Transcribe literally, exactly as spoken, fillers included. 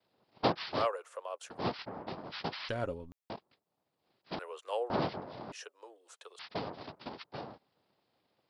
Routed from observation. Shadow. There was no. We should move to the.